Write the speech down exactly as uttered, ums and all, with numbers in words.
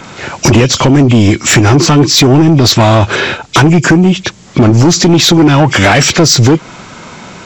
Und jetzt kommen die Finanzsanktionen, das war angekündigt, man wusste nicht so genau, greift das wirklich?